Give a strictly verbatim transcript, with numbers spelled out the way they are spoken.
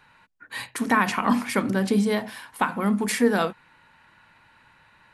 猪大肠什么的这些法国人不吃的。